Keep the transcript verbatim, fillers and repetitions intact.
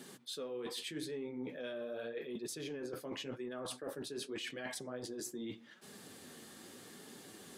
So it's choosing uh, a decision as a function of the announced preferences, which maximizes the